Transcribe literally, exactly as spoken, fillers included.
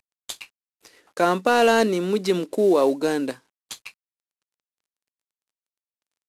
Kampala ni mji mkuu wa Uganda.